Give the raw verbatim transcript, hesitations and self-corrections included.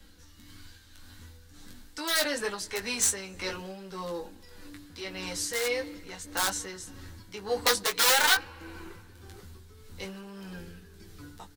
Tú eres de los que dicen que el mundo tiene sed y hasta haces dibujos de guerra en un